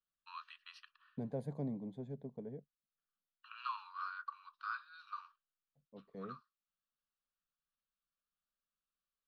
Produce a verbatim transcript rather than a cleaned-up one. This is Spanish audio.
o es difícil. ¿No entraste con ningún socio a tu colegio? No, eh, como tal, no, Ok. ninguno.